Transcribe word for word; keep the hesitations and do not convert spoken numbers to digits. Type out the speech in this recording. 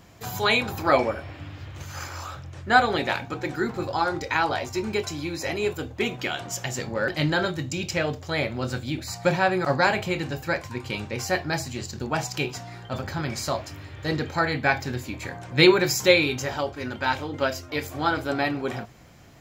Flamethrower. Not only that, but the group of armed allies didn't get to use any of the big guns, as it were, and none of the detailed plan was of use. But having eradicated the threat to the king, they sent messages to the west gate of a coming assault, then departed back to the future. They would have stayed to help in the battle, but if one of the men would have